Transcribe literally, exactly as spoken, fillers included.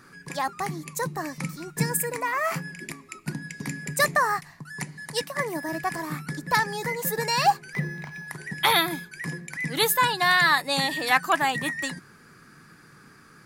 やっぱりちょっと緊張するな。ちょっとユキホに呼ばれたから一旦ミュートにするね。うるさいな。ねえ部屋来ないでって言って